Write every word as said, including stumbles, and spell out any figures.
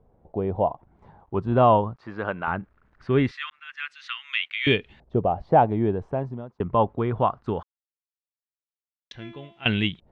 规划。我知道其实很难，所以希望大家至少每个月就把下个月的三十秒简报规划做好。成功案例，